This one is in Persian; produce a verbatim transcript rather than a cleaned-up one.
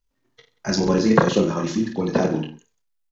از مبارزهی تایسون و هالیفیلد گنده‌تر بود.